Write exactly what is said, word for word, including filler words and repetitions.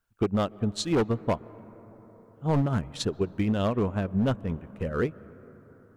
I could not conceal the thought. How nice it would be now to have nothing to carry.